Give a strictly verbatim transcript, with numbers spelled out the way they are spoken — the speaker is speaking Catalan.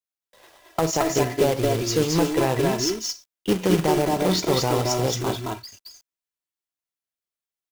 Els sacs d'imperi i els seus marcgravis intentaven restaurar les seves marques.